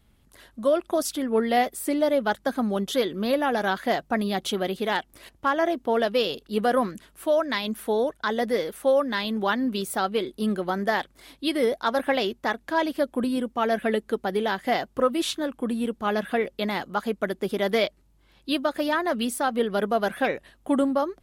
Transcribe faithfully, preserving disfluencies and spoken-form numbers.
Gold கோஸ்டில் உள்ள சில்லறை வர்த்தகம் ஒன்றில் மேலாளராக பணியாற்றி வருகிறார். பலரைப் போலவே இவரும் ஃபோர் நைன் ஃபோர் அல்லது ஃபோர் நைன் ஒன் விசாவில் இங்கு வந்தார். இது அவர்களை தற்காலிக குடியிருப்பாளர்களுக்கு பதிலாக புரொவிஷனல் குடியிருப்பாளர்கள் என வகைப்படுத்துகிறது. இவ்வகையான விசாவில் வருபவர்கள் குடும்பம்